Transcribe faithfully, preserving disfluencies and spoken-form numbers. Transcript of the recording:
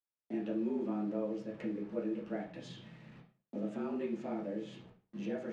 and to move on those that can be put into practice. Well, the Founding Fathers, Jefferson